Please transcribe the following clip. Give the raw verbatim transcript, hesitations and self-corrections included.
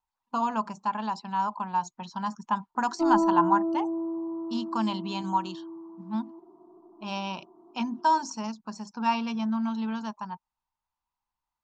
todo lo que está relacionado con las personas que están próximas a la muerte y con el bien morir. Ujú. Eh, entonces, pues estuve ahí leyendo unos libros de tana